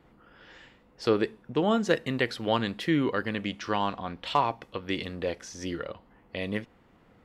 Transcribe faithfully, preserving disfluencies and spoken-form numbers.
So the, the ones at index one and two are going to be drawn on top of the index zero. And if